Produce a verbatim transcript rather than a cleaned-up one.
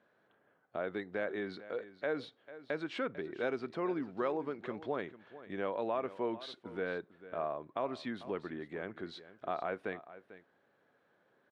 I think that is uh, as as it should be. That is a totally relevant complaint. You know, a lot of folks that um, I'll just use Liberty again because I, I think